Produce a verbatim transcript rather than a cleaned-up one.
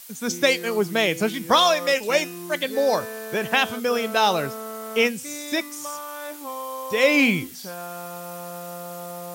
since the statement was made. So she probably made way freaking more than half a million dollars in six days.